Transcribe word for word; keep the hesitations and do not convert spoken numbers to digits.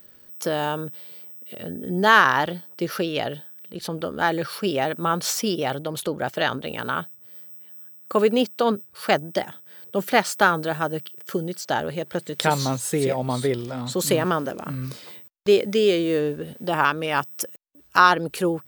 Um, när det sker, liksom de, eller sker, man ser de stora förändringarna. covid nitton skedde. De flesta andra hade funnits där och helt plötsligt kan så, man se så, om man vill. Ja. Så ser man det, va? Mm. Det, det är ju det här med att armkrok